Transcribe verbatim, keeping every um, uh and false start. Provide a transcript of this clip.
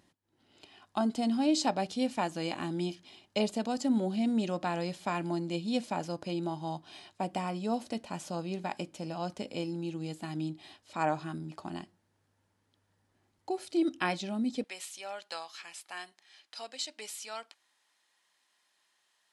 آنتن‌های شبکه فضای عمیق ارتباط مهمی رو برای فرماندهی فضاپیماها و دریافت تصاویر و اطلاعات علمی روی زمین فراهم می‌کنند. گفتیم اجرامی که بسیار داغ هستند، تابش بسیار